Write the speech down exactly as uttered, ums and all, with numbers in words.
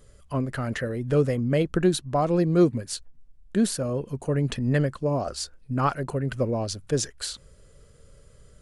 on the contrary, though they may produce bodily movements, do so according to mnemic laws, not according to the laws of physics.